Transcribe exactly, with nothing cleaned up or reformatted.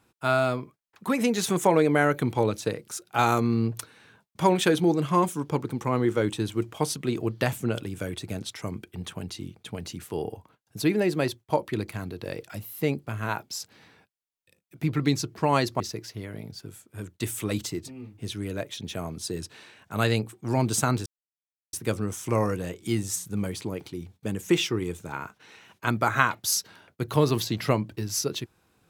Um, quick thing just from following American politics. Um, polling shows more than half of Republican primary voters would possibly or definitely vote against Trump in twenty twenty-four. And so even though he's the most popular candidate, I think perhaps people have been surprised by six hearings have, have deflated mm. his re-election chances. And I think Ron DeSantis, the governor of Florida, is the most likely beneficiary of that. And perhaps because obviously Trump is such a